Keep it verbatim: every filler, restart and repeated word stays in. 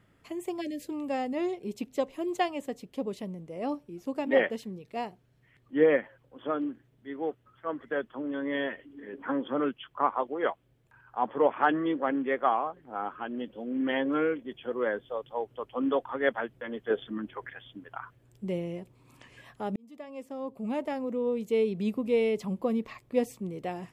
탄생하는 순간을 직접 현장에서 지켜보셨는데요. 이 소감이 네. 어떠십니까? 예, 우선 미국 트럼프 대통령의 당선을 축하하고요. 앞으로 한미 관계가 한미 동맹을 기초로 해서 더욱더 돈독하게 발전이 됐으면 좋겠습니다. 네, 아, 민주당에서 공화당으로 이제 미국의 정권이 바뀌었습니다.